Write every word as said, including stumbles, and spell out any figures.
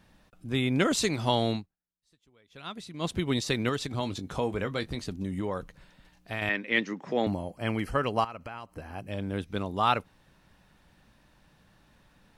The nursing home situation, obviously most people, when you say nursing homes and COVID, everybody thinks of New York and Andrew Cuomo, and we've heard a lot about that, and there's been a lot of